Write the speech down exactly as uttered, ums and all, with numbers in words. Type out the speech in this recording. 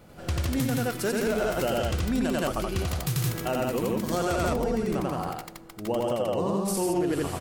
من نقتدي أثرا من الحقيقة. أنتم ظلموا للمعنى وتواصوا بالحق.